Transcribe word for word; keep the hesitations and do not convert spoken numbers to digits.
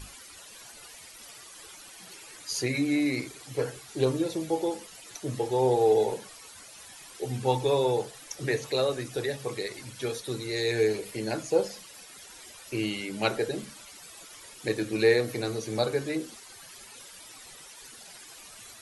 Sí, pero lo mío es un poco, un poco, un poco mezclado de historias porque yo estudié finanzas y marketing. Me titulé en finanzas y marketing.